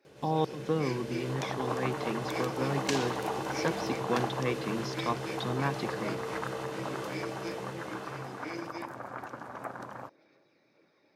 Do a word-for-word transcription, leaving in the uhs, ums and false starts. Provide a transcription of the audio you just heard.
Although the initial ratings were very good, subsequent ratings dropped dramatically.